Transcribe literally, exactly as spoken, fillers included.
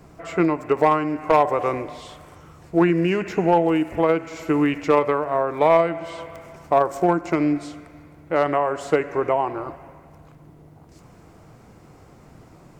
action of divine providence, we mutually pledge to each other our lives, our fortunes, and our sacred honor.